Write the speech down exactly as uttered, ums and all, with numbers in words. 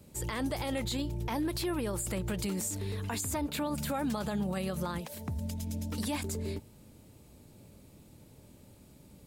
And the energy and materials they produce are central to our modern way of life. Yet,